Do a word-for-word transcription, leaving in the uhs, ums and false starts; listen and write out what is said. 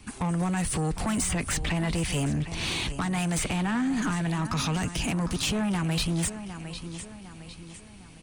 on one oh four point six Planet F M. My name is Anna, I'm an alcoholic, and we'll be sharing our meetings